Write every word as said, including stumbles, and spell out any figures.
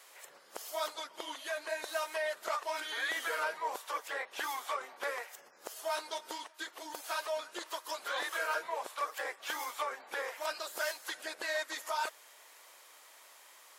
Quando il buio è nella metropoli, libera il mostro che è chiuso in te. Quando tutti puntano il dito contro, libera il mostro che è chiuso in te. Quando senti che devi far